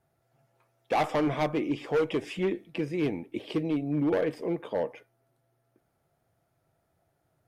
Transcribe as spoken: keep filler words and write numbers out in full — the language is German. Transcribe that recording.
Davon habe ich heute viel gesehen, ich kenne ihn nur als Unkraut.